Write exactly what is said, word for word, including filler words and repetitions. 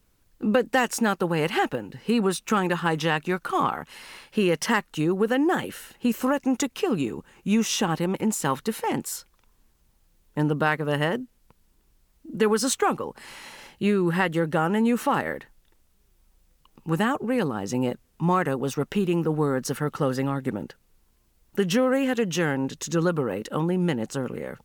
But that's not the way it happened. He was trying to hijack your car. He attacked you with a knife. He threatened to kill you. You shot him in self-defense. In the back of the head? There was a struggle. You had your gun and you fired. Without realizing it, Marta was repeating the words of her closing argument. The jury had adjourned to deliberate only minutes earlier.